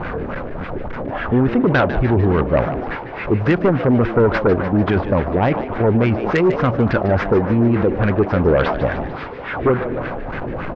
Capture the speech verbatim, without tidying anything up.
When we think about people who are villains, it's different from the folks that we just don't like or may say something to us that we that kind of gets under our skin. What